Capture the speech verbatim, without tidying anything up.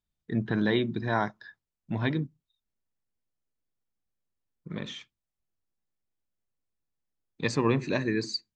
انت اللعيب بتاعك مهاجم؟ ماشي. ياسر ابراهيم في الاهلي لسه.